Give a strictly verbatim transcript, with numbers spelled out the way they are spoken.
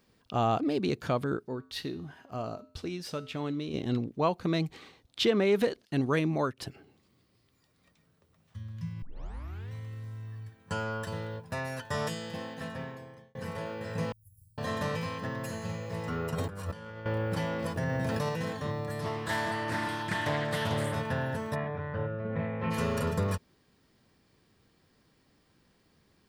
uh, maybe a cover or two. Uh, please uh, join me in welcoming Jim Avett and Ray Morton.